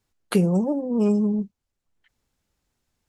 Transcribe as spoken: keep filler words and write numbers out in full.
kiểu